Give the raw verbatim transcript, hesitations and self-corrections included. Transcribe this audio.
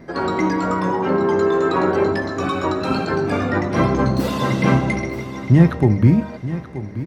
Μια εκπομπή, μια εκπομπή